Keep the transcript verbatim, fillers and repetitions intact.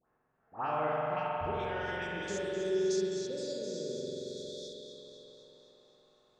Our top winner in the